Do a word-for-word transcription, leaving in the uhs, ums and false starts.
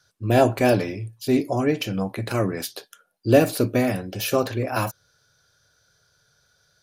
Mel Galley, the original guitarist, left the band shortly after.